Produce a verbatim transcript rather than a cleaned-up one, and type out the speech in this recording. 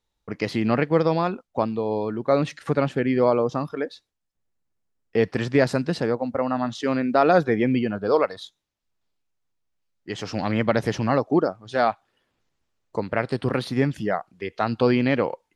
Porque si no recuerdo mal, cuando Luka Doncic fue transferido a Los Ángeles, eh, tres días antes se había comprado una mansión en Dallas de diez millones de dólares. Y eso es un- a mí me parece es una locura. O sea, comprarte tu residencia de tanto dinero